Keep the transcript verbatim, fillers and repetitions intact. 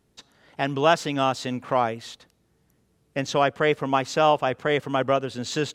and blessing us in Christ. And so I pray for myself, I pray for my brothers and sisters,